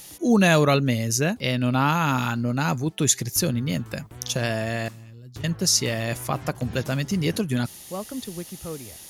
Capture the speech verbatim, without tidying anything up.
un euro al mese e non ha, non ha avuto iscrizioni, niente. Cioè la gente si è fatta completamente indietro di una Welcome to Wikipedia.